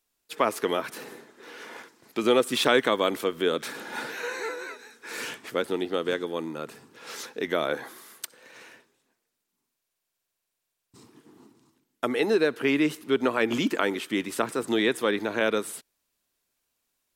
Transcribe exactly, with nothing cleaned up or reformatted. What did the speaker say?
Spaß gemacht. Besonders die Schalker waren verwirrt. Ich weiß noch nicht mal, wer gewonnen hat. Egal. Am Ende der Predigt wird noch ein Lied eingespielt. Ich sage das nur jetzt, weil ich nachher das